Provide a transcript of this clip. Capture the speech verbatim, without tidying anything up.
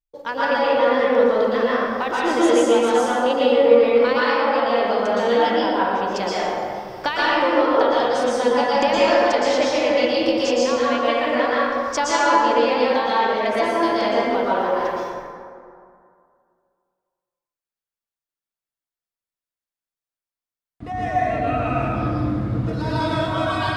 అందరికీ పొందుతున్న పర్సనల్ శ్రీనివాసరావు ఆయన ప్రారంభించారు. కార్యక్రమంలో తన సుందరంగా దేవ చంద్రశేఖర్ రెడ్డి చేసిన వెంకటరమణ చవక వీరయ్య పాల్గొన్నారు.